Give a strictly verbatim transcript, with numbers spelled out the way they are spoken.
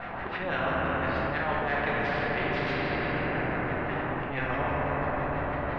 Tim is now back in the States. You know,